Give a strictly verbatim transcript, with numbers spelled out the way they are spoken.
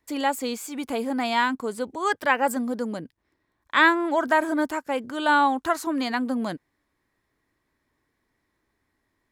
लासै लासै सिबिथाइ होनाया आंखौ जोबोद रागा जोंहोदोंमोन। आं अर्डार होनो थाखाय गोलावथार सम नेनांदोंमोन!